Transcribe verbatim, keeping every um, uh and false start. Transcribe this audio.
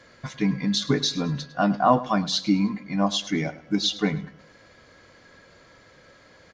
Rafting in Switzerland and alpine skiing in Austria this spring.